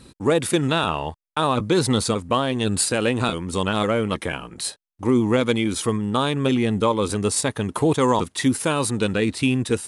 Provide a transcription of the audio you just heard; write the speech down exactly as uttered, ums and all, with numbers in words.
Redfin Now, our business of buying and selling homes on our own account, grew revenues from nine million dollars in the second quarter of two thousand eighteen to